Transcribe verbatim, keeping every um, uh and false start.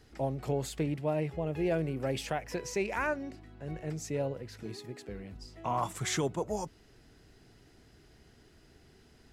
Encore Speedway, one of the only racetracks at sea and an N C L exclusive experience. Ah, for sure, but what